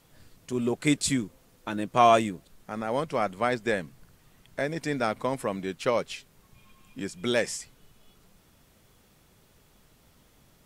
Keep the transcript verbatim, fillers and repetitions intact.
to locate you and empower you. And I want to advise them, anything that comes from the church is blessed.